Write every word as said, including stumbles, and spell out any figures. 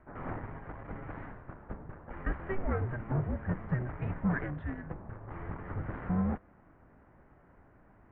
This thing runs an oval piston V four engine.